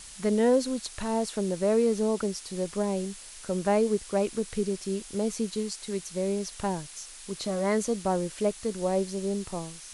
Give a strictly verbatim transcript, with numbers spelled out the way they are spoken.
The nerves which pass from the various organs to the brain convey with great rapidity messages to its various parts, which are answered by reflected waves of impulse.